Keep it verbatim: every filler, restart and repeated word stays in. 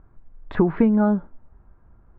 tofingret